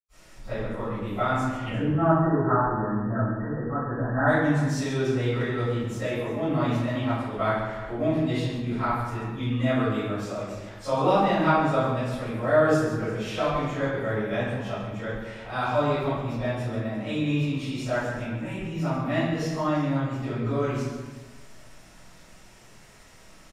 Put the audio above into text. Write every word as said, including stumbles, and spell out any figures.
type of coordinate balancing here. An argument ensues, they agree, look, you can stay for one night, then you have to go back. But one condition, you have to, you never leave our site. So a lot then happens over the next twenty-four hours. There's a bit of a shopping trip, a very eventful shopping trip. Uh, Holly accompanies Ben to an N A meeting. She starts to think, maybe he's on men this time, you know, he's doing good. He's